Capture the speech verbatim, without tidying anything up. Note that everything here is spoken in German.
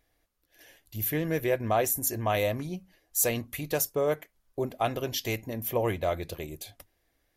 Die Filme werden meistens in Miami, Saint Petersburg und anderen Städten in Florida gedreht.